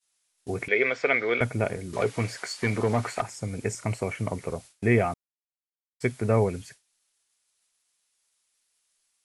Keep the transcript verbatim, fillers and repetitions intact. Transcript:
وتلاقيه مثلا بيقول لك لا الايفون ستاشر برو ماكس احسن من الاس خمسة وعشرين الترا. ليه يا عم؟ ست ده هو اللي مسك.